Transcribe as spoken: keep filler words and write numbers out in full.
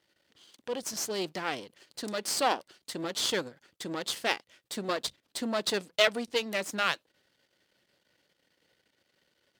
But it's a slave diet. Too much salt, too much sugar, too much fat, too much, too much of everything that's not